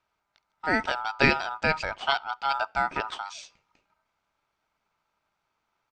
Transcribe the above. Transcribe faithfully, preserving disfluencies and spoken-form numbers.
We can maintain and digit track between the two countries.